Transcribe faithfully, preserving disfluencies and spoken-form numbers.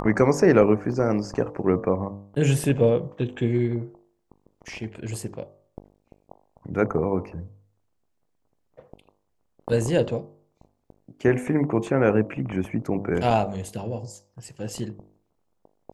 Mais comment ça, il a refusé un Oscar pour Le Parrain? Je sais pas, peut-être que. Je sais, je sais pas. D'accord, ok. Vas-y, à toi. Quel film contient la réplique «Je suis ton père»? Ah, mais Star Wars, c'est facile.